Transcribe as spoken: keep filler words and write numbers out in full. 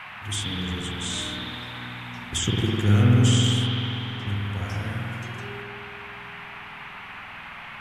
do Senhor Jesus. E suplicamos